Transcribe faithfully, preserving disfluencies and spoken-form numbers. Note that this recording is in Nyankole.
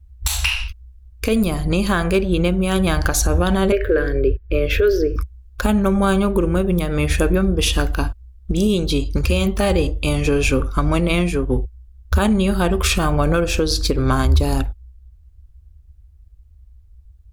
Kenya n'ihanga eriine emyanya nka Savannah Lakeland, enshozi kandi n'omwanya ogurimu ebinyamaishwa by'omu bishaka bingi nk'entare, enjojo hamwe n'enjubu kandi niyo harikushangwa n'orushozi Kilimanjaro.